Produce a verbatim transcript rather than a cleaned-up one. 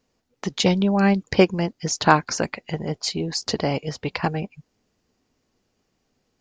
The genuine pigment is toxic and its use today is becoming increasingly unsafe.